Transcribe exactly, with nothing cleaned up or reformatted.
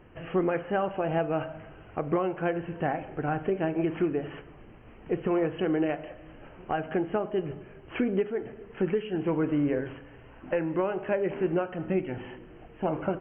For myself, I have a, a bronchitis attack, but I think I can get through this. It's only a sermonette. I've consulted three different physicians over the years, and bronchitis is not contagious, so I'm